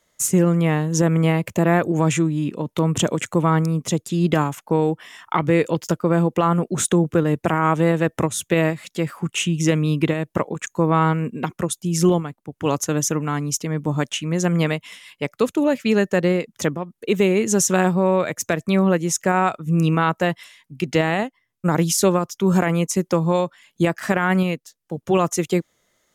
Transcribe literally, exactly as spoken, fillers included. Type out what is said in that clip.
silně země, které uvažují o tom přeočkování třetí dávkou, aby od takového plánu ustoupili právě ve prospěch těch chudších zemí, kde je proočkován naprostý zlomek populace ve srovnání s těmi bohatšími zeměmi. Jak to v tuhle chvíli tedy třeba i vy ze svého expertního hlediska vnímáte, kde narýsovat tu hranici toho, jak chránit populaci v těch